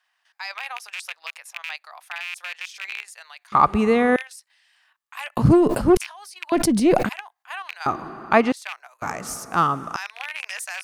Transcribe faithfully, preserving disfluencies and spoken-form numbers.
I might also just like look at some of my girlfriends' registries and like copy theirs. I don't, who who tells you what to do? I don't I don't know. I just don't know, guys. Um, I'm learning this as